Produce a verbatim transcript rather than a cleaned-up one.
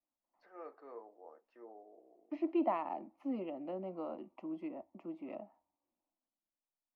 这个我就这是必打自己人的那个主角主角。